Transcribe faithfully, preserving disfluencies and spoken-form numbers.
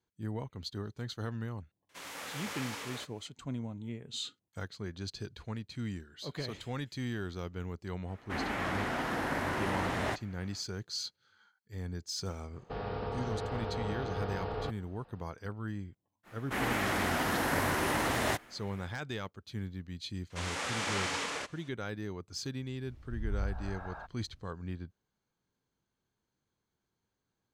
You're welcome, Stuart. Thanks for having me on. So you've been in the police force for twenty-one years. Actually, it just hit twenty-two years. Okay. So twenty-two years I've been with the Omaha Police Department. I came on in nineteen ninety-six. And it's, uh, through those twenty-two years, I had the opportunity to work about every, every point of the So when I had the opportunity to be chief, I had a pretty good, pretty good idea what the city needed, pretty good idea of what the police department needed.